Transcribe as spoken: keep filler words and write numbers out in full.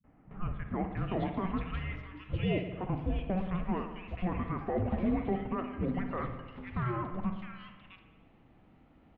那几条减少了三分之一。不过他的疯狂旋转，不断的在把我的魔魂找出来，我没胆。是我的。